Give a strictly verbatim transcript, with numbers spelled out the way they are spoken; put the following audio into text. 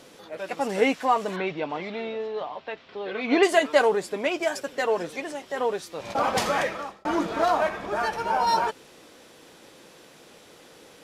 Ik heb een hekel aan de media, man. Jullie, uh, altijd, uh, jullie zijn terroristen. Media is de terrorist. Jullie zijn terroristen.